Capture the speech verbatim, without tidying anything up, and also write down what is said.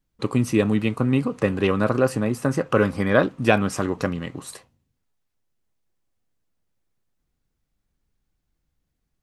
coincida muy bien conmigo, tendría una relación a distancia, pero en general ya no es algo que a mí me guste.